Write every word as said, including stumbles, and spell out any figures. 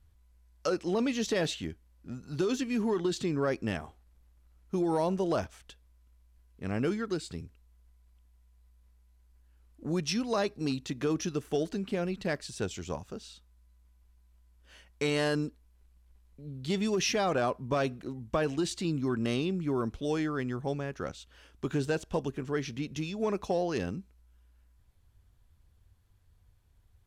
uh, let me just ask you, those of you who are listening right now, who are on the left, and I know you're listening, would you like me to go to the Fulton County Tax Assessor's Office and give you a shout out by by listing your name, your employer, and your home address? Because that's public information. Do, do you want to call in